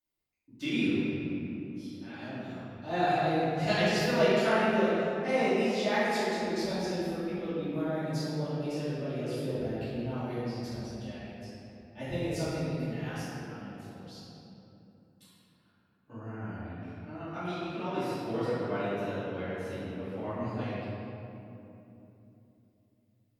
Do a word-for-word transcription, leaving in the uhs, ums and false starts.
Do you? Yeah, I don't know. I I I just feel like trying to be like, "Hey, these jackets are too expensive for people to be wearing in school," and it makes everybody else feel bad. Can you not wear these expensive jackets? I think it's something that you can ask but not enforce. Right. Uh, I mean, you can always force everybody to wear the same uniform. Like,